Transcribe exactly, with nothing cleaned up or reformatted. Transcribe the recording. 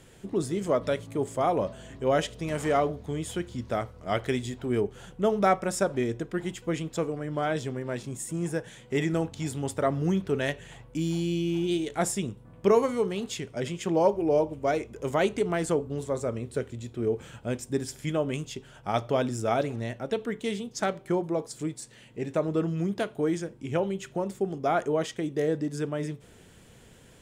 Inclusive, o ataque que eu falo, ó, eu acho que tem a ver algo com isso aqui, tá? Acredito eu. Não dá pra saber, até porque, tipo, a gente só vê uma imagem, uma imagem cinza, ele não quis mostrar muito, né? E, assim... Provavelmente a gente logo logo vai, vai ter mais alguns vazamentos, acredito eu, antes deles finalmente atualizarem, né? Até porque a gente sabe que o Blox Fruits, ele tá mudando muita coisa e realmente quando for mudar, eu acho que a ideia deles é mais